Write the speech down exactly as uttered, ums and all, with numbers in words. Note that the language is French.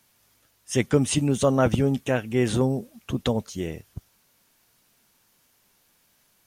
C'est comme si nous en avions une cargaison tout entière.